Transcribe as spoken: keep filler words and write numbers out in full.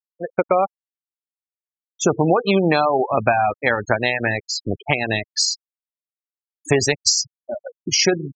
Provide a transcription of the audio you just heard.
it took off? So from what you know about aerodynamics, mechanics, physics, should